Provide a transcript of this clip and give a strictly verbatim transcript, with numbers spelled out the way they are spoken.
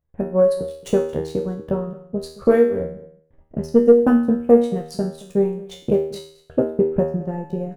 Her voice was choked as she went on, was quivering, as with the contemplation of some strange, yet closely present idea.